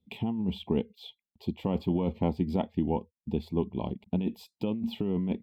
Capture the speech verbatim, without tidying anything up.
camera script to try to work out exactly what this looked like. And it's done through a mix